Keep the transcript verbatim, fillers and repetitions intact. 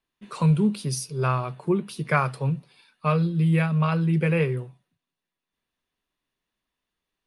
Li kondukis la kulpigaton al lia malliberejo.